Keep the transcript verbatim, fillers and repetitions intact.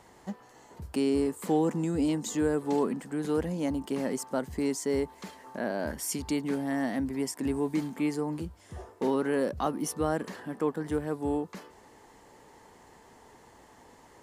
कि four new AIIMS जो है वो इंट्रोड्यूस हो रहे हैं, यानी कि इस बार फिर से सीटें जो हैं एमबीबीएस के लिए वो भी इंक्रीज़ होंगी। और अब इस बार टोटल जो है वो